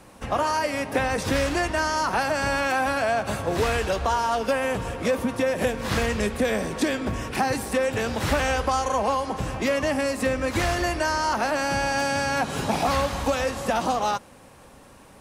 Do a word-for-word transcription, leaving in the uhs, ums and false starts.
رايته شلناها والطاغي يفتهم من تهجم حزن مخيبرهم ينهزم قلناها حب الزهرة